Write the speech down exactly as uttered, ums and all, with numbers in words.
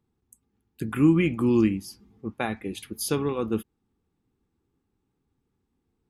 The Groovie Ghoulies were packaged with several other